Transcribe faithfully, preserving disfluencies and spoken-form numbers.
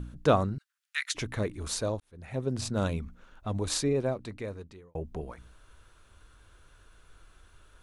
Done. Extricate yourself in heaven's name, and we'll see it out together, dear old boy.